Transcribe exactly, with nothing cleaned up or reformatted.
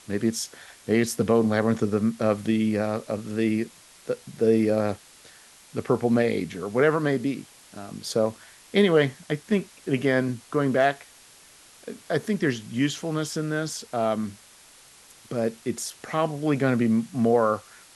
Maybe it's maybe it's the bone labyrinth of the of the uh, of the the the, uh, the purple mage, or whatever it may be. Um, so anyway, I think, again, going back, I think there's usefulness in this, um, but it's probably going to be more